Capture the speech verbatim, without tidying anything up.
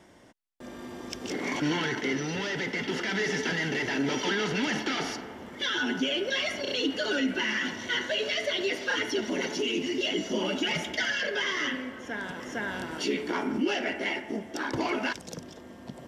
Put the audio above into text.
Molten, muévete, tus cables se están enredando con los nuestros. Oye, no es mi culpa. Apenas hay espacio por aquí y el pollo estorba. Sa, sa. Chica, muévete, puta gorda.